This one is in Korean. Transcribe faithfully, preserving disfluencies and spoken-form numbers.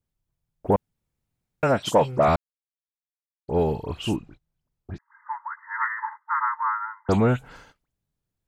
구원할 수가 없다. 어, 수, 점을